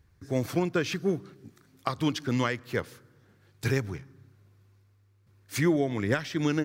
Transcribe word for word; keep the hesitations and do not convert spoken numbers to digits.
confruntă și cu atunci când nu ai chef. Trebuie. Fiul omului ia și mănâncă.